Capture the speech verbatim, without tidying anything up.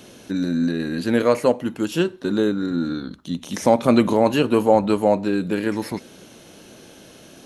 les générations plus petites les- qui, qui sont en train de grandir devant, devant des, des réseaux sociaux